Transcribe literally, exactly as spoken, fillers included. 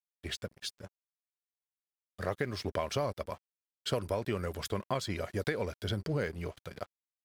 edistämistä. Rakennuslupa on saatava. Se on valtioneuvoston asia ja te olette sen puheenjohtaja.